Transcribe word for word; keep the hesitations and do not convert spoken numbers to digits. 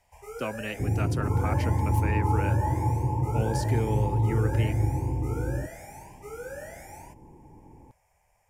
dominated with that sort of Patrick Lefevre old school European